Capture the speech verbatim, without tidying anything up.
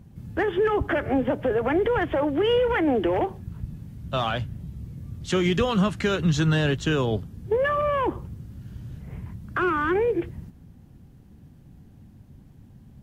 There's no curtains up at the window. It's a wee window. Aye. So you don't have curtains in there at all? No. And